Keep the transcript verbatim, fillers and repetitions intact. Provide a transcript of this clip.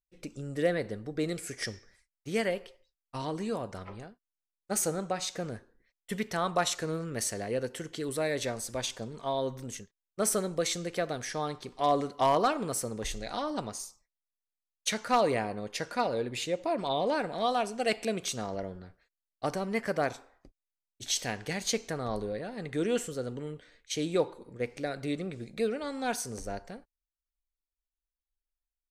indiremedim, bu benim suçum diyerek ağlıyor adam ya. NASA'nın başkanı, TÜBİTAK'ın başkanının mesela ya da Türkiye Uzay Ajansı başkanının ağladığını düşün. NASA'nın başındaki adam şu an kim? Ağlar, ağlar mı NASA'nın başında? Ağlamaz. Çakal yani o. Çakal öyle bir şey yapar mı? Ağlar mı? Ağlarsa da reklam için ağlar onlar. Adam ne kadar içten, gerçekten ağlıyor ya. Yani görüyorsunuz zaten bunun şeyi yok. Reklam dediğim gibi görün anlarsınız zaten.